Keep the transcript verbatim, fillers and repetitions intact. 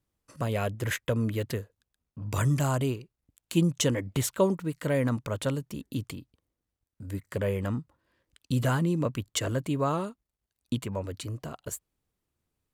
मया दृष्टं यत् भण्डारे किञ्चन डिस्कौण्ट् विक्रयणं प्रचलति इति। विक्रयणम् इदानीमपि चलति वा इति मम चिन्ता अस्ति।